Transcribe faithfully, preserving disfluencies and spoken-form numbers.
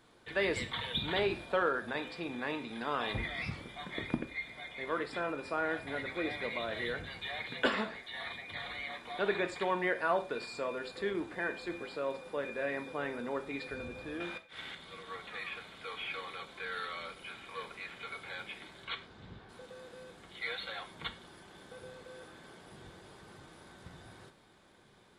Today is May third, nineteen ninety-nine. They've already sounded the sirens and had the police go by here. Another good storm near Alpes, so there's two parent supercells to play today. I'm playing the northeastern of the two. Little rotation still showing up there, uh, just a little east of Apache. U S L.